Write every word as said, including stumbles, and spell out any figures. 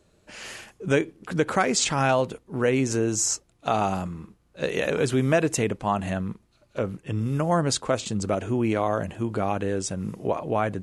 The the Christ child raises, um, as we meditate upon him, uh, enormous questions about who we are and who God is and wh- why did